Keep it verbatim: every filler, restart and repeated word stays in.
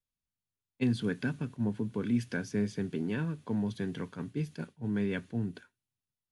En su etapa como futbolista se desempeñaba como centrocampista o mediapunta.